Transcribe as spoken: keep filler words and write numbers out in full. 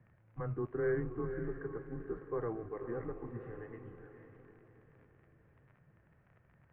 Mandó traer entonces las catapultas para bombardear la posición enemiga.